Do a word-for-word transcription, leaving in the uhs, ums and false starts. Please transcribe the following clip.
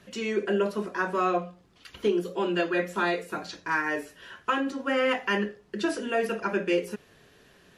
Do a lot of other things on their website, such as underwear and just loads of other bits.